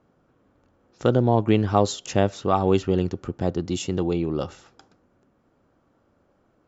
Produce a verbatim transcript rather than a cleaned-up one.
Furthermore, greenhouse chefs are always willing to prepare the dish in the way you love.